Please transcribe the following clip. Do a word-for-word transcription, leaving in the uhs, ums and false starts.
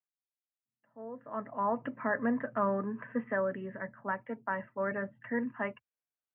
Tolls on all department-owned facilities are collected by Florida's Turnpike.